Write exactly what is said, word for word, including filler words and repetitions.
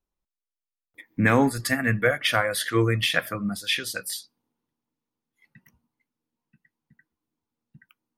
Knowles attended Berkshire School in Sheffield, Massachusetts.